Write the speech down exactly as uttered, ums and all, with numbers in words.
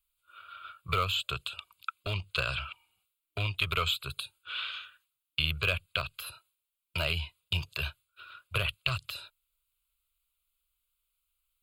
Bröstet, ont där, ont i bröstet, i brärtat, nej, inte brärtat.